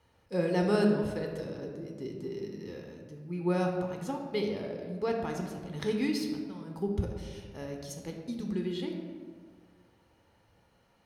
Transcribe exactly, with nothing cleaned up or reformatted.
euh, la mode en fait euh, des, des, des, euh, de WeWork par exemple, mais euh, une boîte par exemple qui s'appelle Regus, maintenant un groupe euh, qui s'appelle I W G,